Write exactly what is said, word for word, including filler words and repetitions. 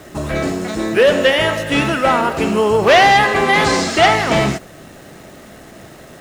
Then dance to the rock and roll. Well,